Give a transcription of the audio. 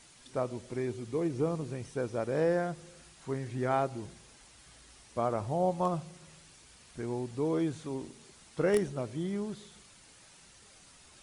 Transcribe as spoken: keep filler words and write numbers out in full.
estado preso dois anos em Cesareia, foi enviado para Roma, pegou dois ou três navios,